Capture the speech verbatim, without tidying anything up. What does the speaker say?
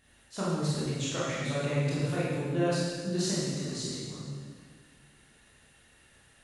Some whispered the instructions I gave to the faithful nurse and descended to the sitting room.